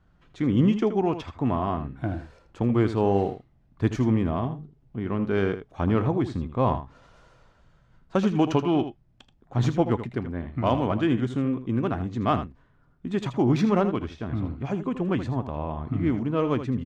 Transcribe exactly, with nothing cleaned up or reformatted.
지금 인위적으로 자꾸만 네. 정부에서 대출금리나 이런 데 관여를 하고 있으니까 사실 뭐 저도 관심법이 없기 때문에 음. 마음을 완전히 읽을 수 있는 건 아니지만 이제 자꾸 의심을 하는 거죠, 시장에서. 음. 야, 이거 정말 이상하다. 이게 우리나라가 지금